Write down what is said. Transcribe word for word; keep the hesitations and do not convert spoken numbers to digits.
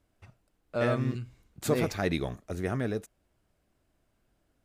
Ähm, ähm, zur nee. Verteidigung. Also wir haben ja letztens